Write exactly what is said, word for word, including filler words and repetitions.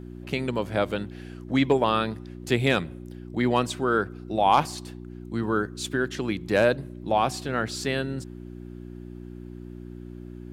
kingdom of heaven. We belong to him. We once were lost. We were spiritually dead, lost in our sins.